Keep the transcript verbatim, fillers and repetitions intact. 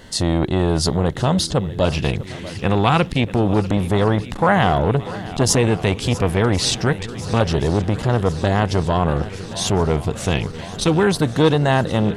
to is when it comes to budgeting, and a lot of people would be very proud to say that they keep a very strict budget. It would be kind of a badge of honor sort of thing. So where's the good in that, and